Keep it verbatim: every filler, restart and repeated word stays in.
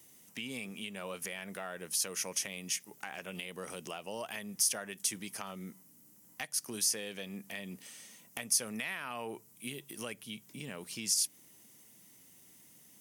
being, you know, a vanguard of social change at a neighborhood level and started to become exclusive. And, and, and so now, like, you, you know, he's